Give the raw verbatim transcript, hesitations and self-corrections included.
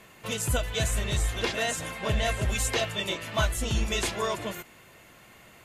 Gets tough, yes, and it's for the best. Whenever we step in it, my team is world confused.